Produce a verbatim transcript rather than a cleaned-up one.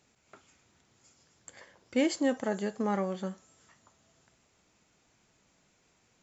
песня про дед мороза